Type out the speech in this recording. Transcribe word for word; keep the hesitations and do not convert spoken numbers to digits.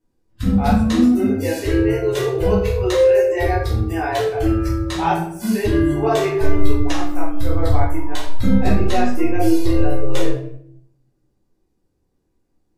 आज दोस्तों जैसे ही मैं दोस्तों बहुत ही खूबसूरत जगह घूमने आया था। आज से सुबह देखा तो पाँच सात पेपर बाकी था, अभी जस्ट देखा दोस्तों